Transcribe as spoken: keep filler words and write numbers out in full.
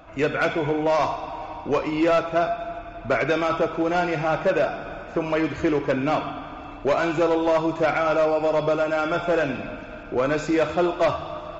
يبعثه الله وإياك بعدما تكونان هكذا ثم يدخلك النار. وأنزل الله تعالى وضرب لنا مثلا ونسي خلقه